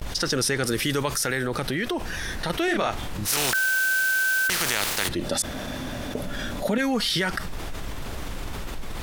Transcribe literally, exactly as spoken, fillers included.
私たちの生活にフィードバックされるのかというと、例えばゾウであったりといった、これを飛躍